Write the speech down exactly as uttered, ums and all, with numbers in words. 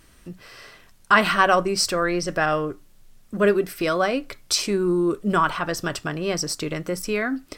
I had all these stories about what it would feel like to not have as much money as a student this year.